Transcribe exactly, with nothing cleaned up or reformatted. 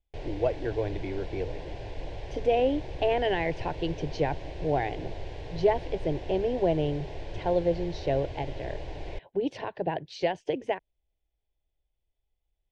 what you're going to be revealing. Today, Ann and I are talking to Jeff Warren. Jeff is an Emmy-winning television show editor. We talk about just exactly